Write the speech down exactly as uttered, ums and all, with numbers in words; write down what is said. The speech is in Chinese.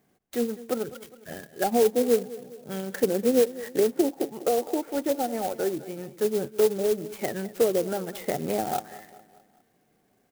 就是不怎么，嗯，然后就是，嗯，可能就是连护护呃护肤这方面我都已经就是都没有以前做的那么全面了。